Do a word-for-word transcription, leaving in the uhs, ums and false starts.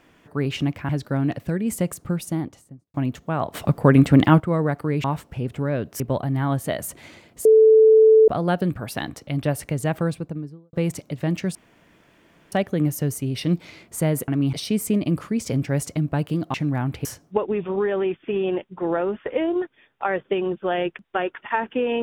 Recreation account has grown thirty-six percent since twenty twelve, according to an outdoor recreation off-paved roads table analysis. eleven percent. And Jessica Zeffers with the Missoula-based Adventure Cycling Association says I mean, she's seen increased interest in biking option roundtables. What we've really seen growth in are things like bike packing,